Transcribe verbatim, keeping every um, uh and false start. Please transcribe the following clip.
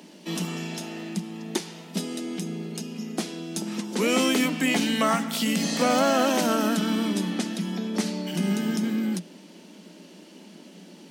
Will you be my keeper?